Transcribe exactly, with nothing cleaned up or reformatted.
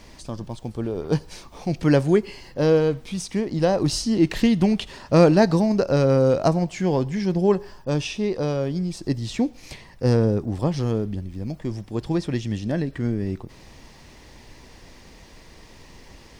Ça, je pense qu'on peut, le on peut l'avouer, euh, puisqu'il a aussi écrit donc, euh, la grande euh, aventure du jeu de rôle euh, chez euh, Inis Éditions, euh, ouvrage euh, bien évidemment que vous pourrez trouver sur les Imaginales et que... Et,